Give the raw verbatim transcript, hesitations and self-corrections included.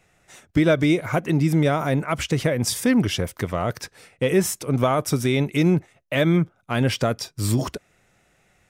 Bela B. hat in diesem Jahr einen Abstecher ins Filmgeschäft gewagt. Er ist und war zu sehen in M, eine Stadt sucht